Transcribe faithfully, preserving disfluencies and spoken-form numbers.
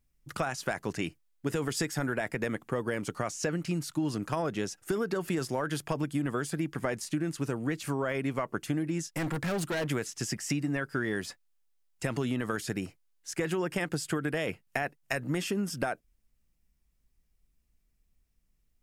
Class faculty. With over six hundred academic programs across seventeen schools and colleges, Philadelphia's largest public university provides students with a rich variety of opportunities and propels graduates to succeed in their careers. Temple University. Schedule a campus tour today at admissions dot